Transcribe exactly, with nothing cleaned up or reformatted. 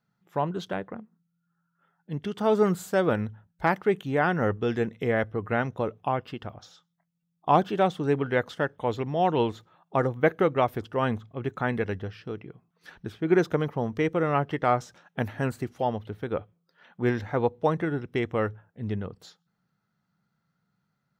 from this diagram? In two thousand seven, Patrick Yanner built an A I program called Architas. Architas was able to extract causal models out of vector graphics drawings of the kind that I just showed you. This figure is coming from a paper in Architas and hence the form of the figure. We'll have a pointer to the paper in the notes.